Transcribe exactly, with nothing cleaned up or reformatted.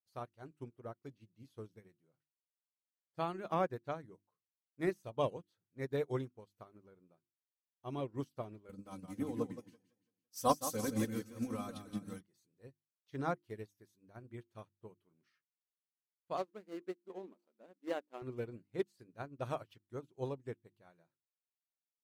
Sarken tumturaklı ciddi sözler ediyor. Tanrı adeta yok. Ne Sabaot ne de Olimpos tanrılarından. Ama Rus tanrılarından biri olabilir. Sapsarı bir ıhlamur ağacının gölgesinde, çınar kerestesinden bir tahtta oturmuş. Fazla heybetli olmasa da diğer tanrıların hepsinden daha açık göz olabilir pekala.